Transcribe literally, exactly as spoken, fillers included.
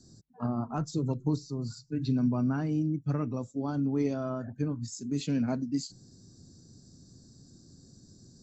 uh, Acts of Apostles, page number nine, paragraph one, where the pain of distribution and had this